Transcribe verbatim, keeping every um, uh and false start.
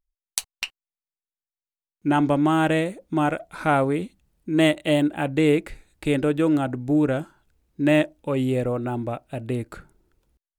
Namba mare mar hawi ne en adek kendo jong'ad bura ne oyiero namba adek.